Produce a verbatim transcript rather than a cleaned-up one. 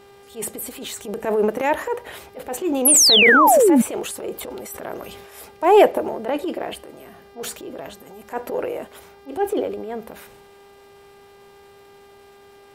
специфический бытовой матриархат в последние месяцы обернулся совсем уж своей темной стороной. Поэтому, дорогие граждане, мужские граждане, которые не платили алиментов,